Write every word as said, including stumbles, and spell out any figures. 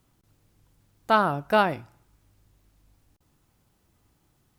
大概